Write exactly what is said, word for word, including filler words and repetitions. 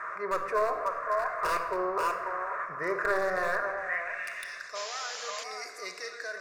कि बच्चों आप देख रहे हैं कि एक एक कर